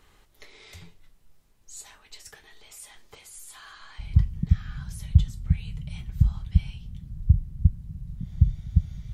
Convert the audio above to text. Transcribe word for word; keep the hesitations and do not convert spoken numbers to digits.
So we're just going to listen this side now, so just breathe in for me.